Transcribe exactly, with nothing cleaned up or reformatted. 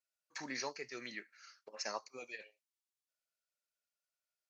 tous les gens qui étaient au milieu. Donc c'est un peu aberrant.